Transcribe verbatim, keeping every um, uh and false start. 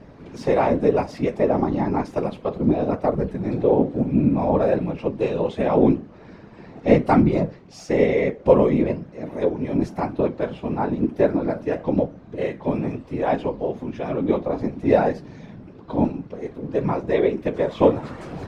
será desde las siete de la mañana hasta las cuatro y media de la tarde, teniendo una hora de almuerzo de doce a una. Eh, también se prohíben eh, reuniones tanto de personal interno de la entidad como eh, con entidades o, o funcionarios de otras entidades con eh, de más de veinte personas.